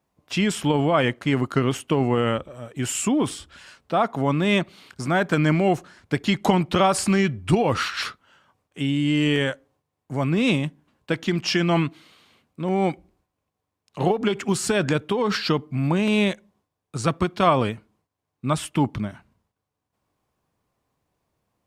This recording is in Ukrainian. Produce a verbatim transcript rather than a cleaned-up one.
ті слова, які використовує Ісус, так, вони, знаєте, немов такий контрастний дощ. І вони таким чином, ну, роблять усе для того, щоб ми запитали наступне.